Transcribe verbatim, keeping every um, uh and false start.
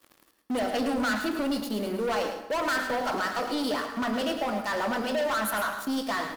เหนือไปดูมาที่พื้นอีกทีหนึ่งด้วยว่ามาโต๊ะกับมาเก้าอี้อ่ะมันไม่ได้ปนกันแล้วมันไม่ได้วางสลับที่กัน